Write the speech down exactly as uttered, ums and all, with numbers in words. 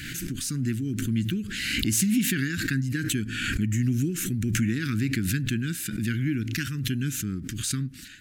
pour cent des voix au premier tour, et Sylvie Ferrer, candidate du nouveau Front Populaire, avec vingt-neuf virgule quarante-neuf pour cent